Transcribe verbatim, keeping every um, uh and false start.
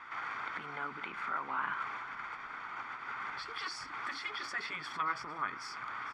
Be nobody for a while. Did she just, did she just say she used fluorescent lights?